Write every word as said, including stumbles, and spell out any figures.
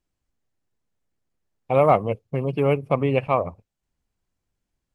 แล้วแบบมันมันไม่คิดว่าซอมบี้จะเข้าเหรอ